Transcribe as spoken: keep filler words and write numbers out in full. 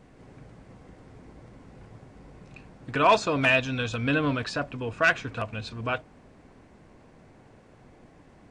You could also imagine there's a minimum acceptable fracture toughness of about